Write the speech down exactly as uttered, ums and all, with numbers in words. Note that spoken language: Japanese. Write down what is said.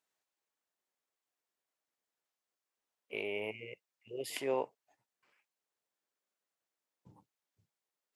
ええ、どうしよう。